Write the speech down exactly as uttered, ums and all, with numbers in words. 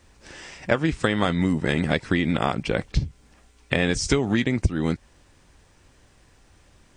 Every frame I'm moving, I create an object, and it's still reading through and